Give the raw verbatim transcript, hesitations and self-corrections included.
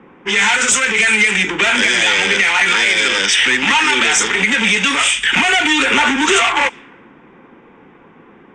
Ya harus sesuai dengan yang dibebankan, nggak yeah, mungkin yang lain-lain. Yeah, yeah, mana bahasa sprintingnya begitu kok? Mana Nabi Musa apa?